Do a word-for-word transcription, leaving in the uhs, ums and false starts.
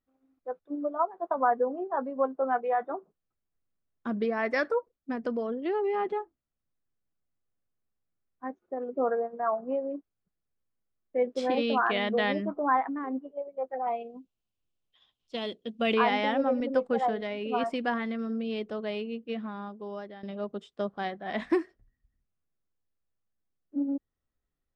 जब तुम बुलाओ मैं तो तब आ जाऊंगी, अभी बोल तो मैं अभी आ जाऊँ। अभी आ जा तू। मैं तो बोल रही हूँ अभी आ जा। आज चलो थोड़ी देर में आऊंगी अभी। फिर तुम्हें ठीक है, सामान दूंगी, डन। तो तुम्हारे मैं आंटी के लिए भी लेकर आई हूँ। चल बढ़िया आंटी यार, के लिए मम्मी भी तो लेकर खुश हो आई हूँ जाएगी सामान। इसी बहाने। मम्मी ये तो कहेगी कि हाँ गोवा जाने का कुछ तो फायदा है। हम्म,